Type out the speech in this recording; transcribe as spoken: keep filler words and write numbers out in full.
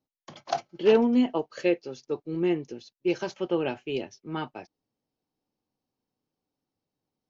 Reúne objetos, documentos, viejas fotografías, mapas.